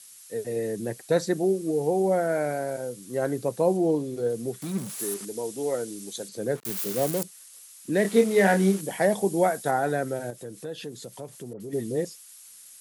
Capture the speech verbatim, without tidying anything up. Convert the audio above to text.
آآ نكتسبه، وهو يعني تطوّر مفيد لموضوع المسلسلات والدراما، لكن يعني هياخد وقت على ما تنتشر ثقافته ما بين الناس،